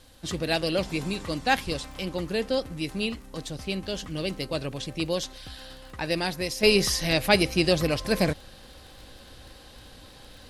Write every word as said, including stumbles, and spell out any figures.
Han superado los diez mil contagios, en concreto diez mil ochocientos noventa y cuatro positivos, además de seis eh, fallecidos de los trece.